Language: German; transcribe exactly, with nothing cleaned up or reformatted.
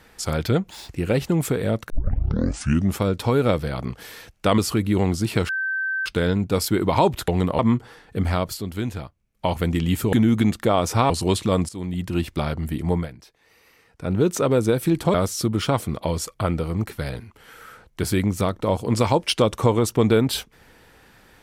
halte, die Rechnung für Erdgas auf jeden Fall teurer werden. Da muss die Regierung sicherstellen, dass wir überhaupt haben im Herbst und Winter, auch wenn die Lieferungen genügend Gas haben, aus Russland so niedrig bleiben wie im Moment. Dann wird es aber sehr viel teurer, Gas zu beschaffen aus anderen Quellen. Deswegen sagt auch unser Hauptstadtkorrespondent,